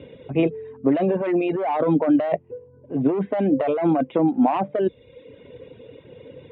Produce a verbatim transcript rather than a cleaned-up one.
வகையில் விலங்குகள் மீது ஆர்வம் கொண்ட ஜூசன் டெல்லம் மற்றும் மார்சல்